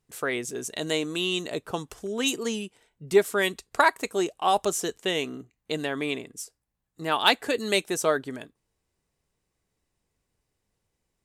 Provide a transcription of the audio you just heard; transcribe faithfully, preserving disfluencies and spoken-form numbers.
phrases, and they mean a completely different, practically opposite thing in their meanings. Now, I couldn't make this argument.